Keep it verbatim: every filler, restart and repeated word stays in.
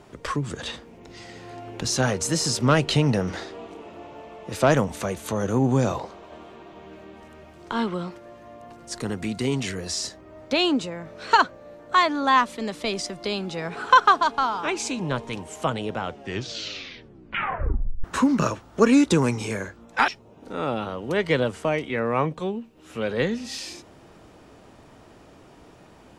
Prove it. Besides, this is my kingdom. If I don't fight for it, who will? I will. It's gonna be dangerous. Danger? Ha! I laugh in the face of danger. Ha ha ha ha! I see nothing funny about this. Pumbaa, what are you doing here? Ah, uh, we're gonna fight your uncle for this?